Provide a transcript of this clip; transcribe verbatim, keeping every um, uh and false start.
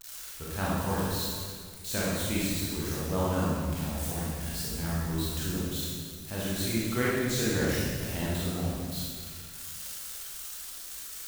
The town tortoise, several species of which are well known in California as the marigolds and tulips, has received great consideration at the hands of the